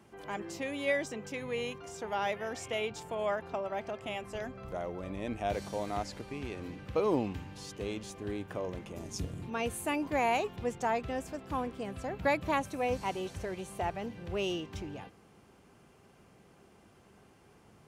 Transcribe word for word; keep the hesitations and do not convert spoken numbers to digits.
I'm two years and two weeks, survivor, stage four, colorectal cancer. I went in, had a colonoscopy, and boom, stage three colon cancer. My son Greg was diagnosed with colon cancer. Greg passed away at age thirty-seven, way too young.